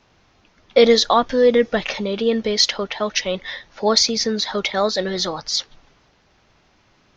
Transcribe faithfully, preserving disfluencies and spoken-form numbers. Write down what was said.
It is operated by Canadian-based hotel chain Four Seasons Hotels and Resorts.